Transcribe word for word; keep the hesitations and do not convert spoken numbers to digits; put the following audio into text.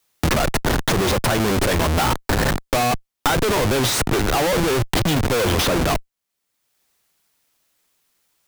but, so there's a timing thing on that. But I don't know, there's a lot of the key players are signed up.